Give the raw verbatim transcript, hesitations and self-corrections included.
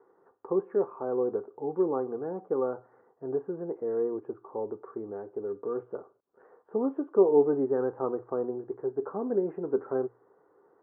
posterior hyaloid that's overlying the macula, and this is an area which is called the premacular bursa. So let's just go over these anatomic findings because the combination of the triangle